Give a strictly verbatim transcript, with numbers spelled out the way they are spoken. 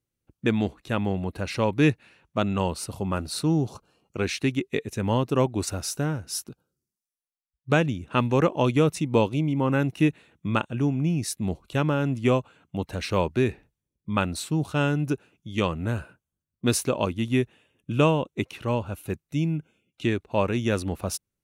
به محکم و متشابه و ناسخ و منسوخ رشته اعتماد را گسسته است. بلی همواره آیاتی باقی میمانند که معلوم نیست محکمند یا متشابه، منسوخند یا نه، مثل آیه لا اکراه فی الدین که پاره‌ای از مفسرین